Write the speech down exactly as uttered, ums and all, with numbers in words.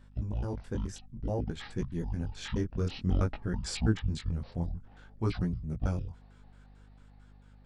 A mild-faced, baldish figure in a shapeless military surgeon's uniform was ringing the bell.